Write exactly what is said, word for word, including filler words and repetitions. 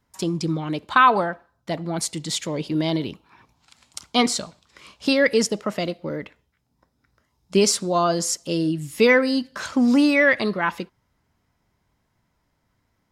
demonic power that wants to destroy humanity. And so here is the prophetic word. This was a very clear and graphic